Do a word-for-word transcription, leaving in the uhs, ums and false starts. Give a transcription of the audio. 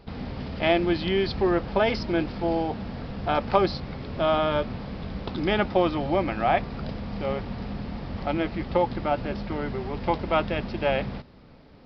and was used for replacement for uh, post uh, menopausal women, right? So I don't know if you've talked about that story, but we'll talk about that today.